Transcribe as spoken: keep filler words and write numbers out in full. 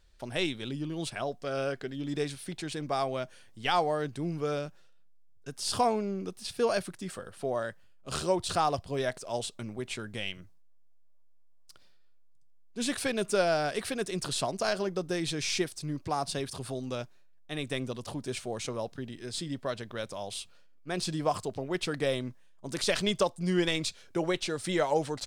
Van, hey, willen jullie ons helpen? Kunnen jullie deze features inbouwen? Ja hoor, doen we. Het is gewoon, dat is veel effectiever voor een grootschalig project als een Witcher game. Dus ik vind het, uh, ik vind het interessant eigenlijk dat deze shift nu plaats heeft gevonden. En ik denk dat het goed is voor zowel C D Projekt Red als mensen die wachten op een Witcher game. Want ik zeg niet dat nu ineens The Witcher vier over